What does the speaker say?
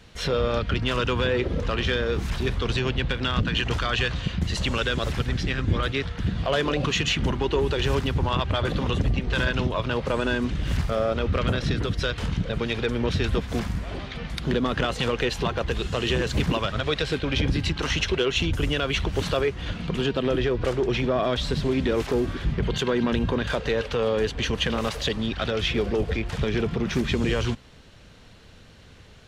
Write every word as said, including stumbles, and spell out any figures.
Klidně ledovej, ptali, že je v torzi hodně pevná, takže dokáže si s tím ledem a tvrdým sněhem poradit, ale je malinko širší pod botou, takže hodně pomáhá právě v tom rozbitém terénu a v neupraveném, neupravené sjezdovce nebo někde mimo sjezdovku, kde má krásně velký stlak a ta lyže hezky plave. Nebojte se tu lyži vzít si trošičku delší, klidně na výšku postavy, protože tahle lyže opravdu ožívá až se svojí délkou. Je potřeba ji malinko nechat jet, je spíš určená na střední a delší oblouky, takže doporučuji všem lyžařům.